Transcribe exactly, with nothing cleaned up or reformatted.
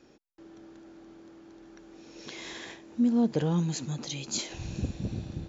мелодрамы смотреть